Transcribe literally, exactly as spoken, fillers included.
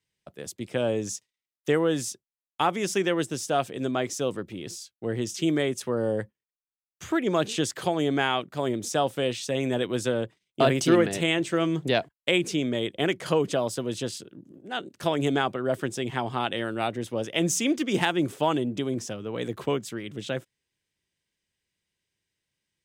about this because there was obviously there was the stuff in the Mike Silver piece where his teammates were pretty much just calling him out, calling him selfish, saying that it was a, you know, a he teammate. threw a tantrum. Yeah. A teammate and a coach also was just not calling him out, but referencing how hot Aaron Rodgers was and seemed to be having fun in doing so, the way the quotes read, which I